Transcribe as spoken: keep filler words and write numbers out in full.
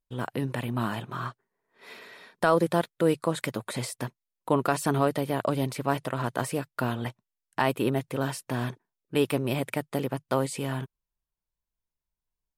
ympäri maailmaa. Tauti tarttui kosketuksesta. Kun kassanhoitaja ojensi vaihtorahat asiakkaalle, äiti imetti lastaan, liikemiehet kättelivät toisiaan.